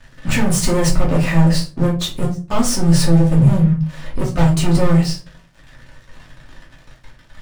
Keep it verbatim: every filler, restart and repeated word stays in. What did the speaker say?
entrance to this public house, which is also a sort of an inn, is by two doors.